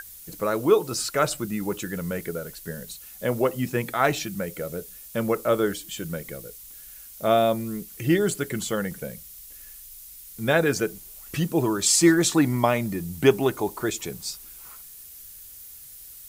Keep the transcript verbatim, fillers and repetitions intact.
But I will discuss with you what you're going to make of that experience and what you think I should make of it and what others should make of it. Um, here's the concerning thing, and that is that people who are seriously minded biblical Christians